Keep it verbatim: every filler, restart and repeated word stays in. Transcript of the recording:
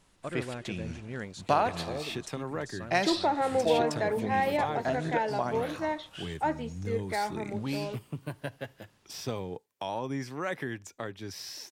fifteen. But shit ton of records. Csupa hamu volt a ruhája, a szakáll a borzás, az is szürke a hamutól. So all these records are just